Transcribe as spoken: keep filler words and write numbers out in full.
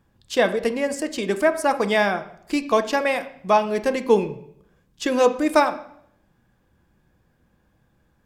Trẻ vị thành niên sẽ chỉ được phép ra khỏi nhà khi có cha mẹ và người thân đi cùng. Trường hợp vi phạm